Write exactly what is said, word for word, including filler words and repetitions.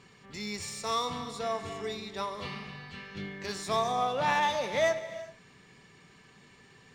these songs of freedom, 'cause all I have